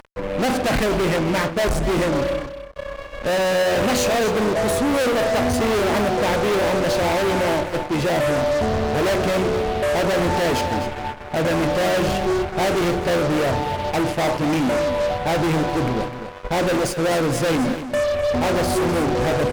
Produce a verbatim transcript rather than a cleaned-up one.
نفتخر بهم، نعتز بهم، آه نشعر بالقصور والتقصير عن التعبير عن مشاعرنا اتجاههم، ولكن هذا نتاجهم، هذا نتاج هذه التربية الفاطمية، هذه القدوة، هذا الإصرار الزين، هذا الصمود، هذا